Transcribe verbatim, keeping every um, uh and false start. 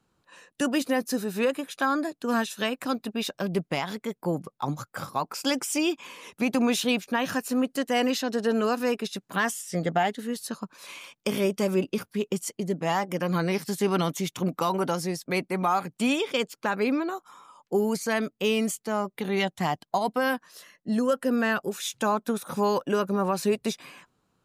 Du bist nicht zur Verfügung gestanden, du hast frei gehabt, du bist an den Bergen am Kraxeln gewesen, wie du mir schreibst, nein, ich habe mit der dänischen oder der norwegischen Presse, sind ja beide auf uns gekommen, reden, weil ich bin jetzt in den Bergen, dann habe ich das übernommen, es ist darum gegangen, dass uns mit dem Markt dich jetzt, glaube ich, immer noch aus dem Insta gerührt hat. Aber schauen wir auf Status Quo, schauen wir, was heute ist.